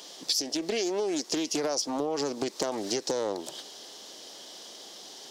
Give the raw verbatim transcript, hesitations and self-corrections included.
в сентябре, ну и третий раз может быть там где-то